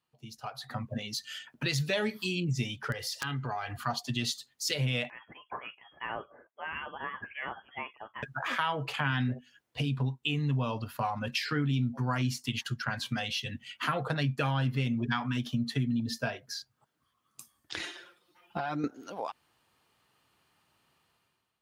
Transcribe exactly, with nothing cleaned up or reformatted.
these types of companies. But it's very easy, Chris and Brian, for us to just sit here. How can people in the world of pharma truly embrace digital transformation? How can they dive in without making too many mistakes? Um,